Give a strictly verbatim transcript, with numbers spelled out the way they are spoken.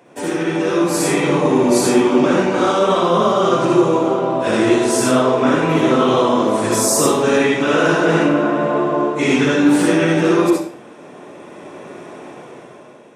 إلى الفردوس.